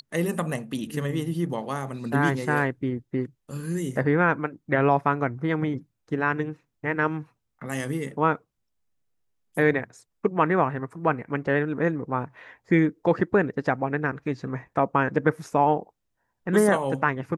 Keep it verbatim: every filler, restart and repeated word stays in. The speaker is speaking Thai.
ไอ้เรื่องตำแหน่งปีกใช่ไหมอืมพี่ที่พี่บอกว่ามันมันได้ใช่ใช่วิ่งเยอะปีกปีกๆเอ้ยแต่พี่ว่ามันเดี๋ยวรอฟังก่อนพี่ยังมีอีกกีฬาหนึงแนะนอะไรอะพี่ำเพราะว่าเออเนี่ยฟุตบอลที่บอกเห็นไหมฟุตบอลเนี่ยมันจะเล่นเล่นแบบว่าคือโกลคีปเปอร์เนี่ยจะจับบอลได้นานขึ้นใช่ไหมต่อไปจะเป็นฟุตซอลอันนี้ฟุตซอลจะต่างจากฟุ